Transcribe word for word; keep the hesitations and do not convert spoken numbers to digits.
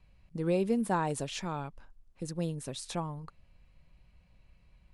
The raven's eyes are sharp, his wings are strong.